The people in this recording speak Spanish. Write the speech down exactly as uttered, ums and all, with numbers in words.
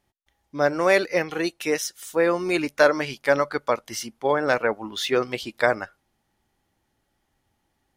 Manuel Enríquez fue un militar mexicano que participó en la Revolución mexicana.